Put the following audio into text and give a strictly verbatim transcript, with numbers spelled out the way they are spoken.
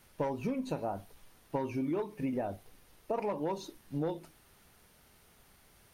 Pel juny segat, pel juliol trillat, per l'agost molt.